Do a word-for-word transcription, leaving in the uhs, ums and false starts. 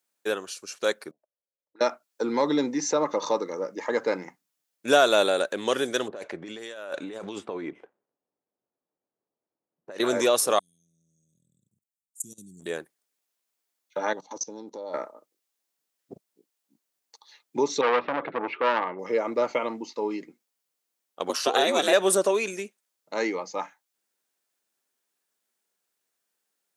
كده انا مش مش متاكد. لا المارلين دي السمكه الخضراء، لا دي حاجه تانية. لا لا لا لا المارلين دي انا متاكد، دي اللي هي ليها بوز طويل مش تقريبا، دي عارف اسرع يعني. مش عارف، حاسس ان انت بص هو سمكه ابو شراع وهي عندها فعلا بوز طويل. ابو الشراع ايوه اللي هي بوزها طويل دي. ايوه صح.